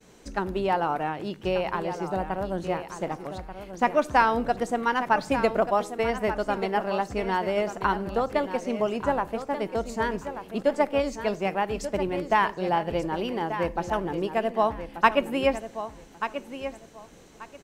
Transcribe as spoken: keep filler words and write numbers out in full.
canvia l'hora i que a les sis de la tarda doncs ja serà fosc. S'acosta un cap de setmana farcit de propostes de tota mena relacionades amb tot el que simbolitza la festa de Tots Sants i tots aquells que els agradi experimentar l'adrenalina de passar una mica de por, aquests dies